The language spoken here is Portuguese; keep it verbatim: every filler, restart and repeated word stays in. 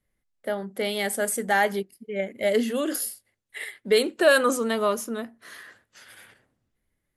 Então tem essa cidade que é, é, juro, bem Thanos o negócio, né?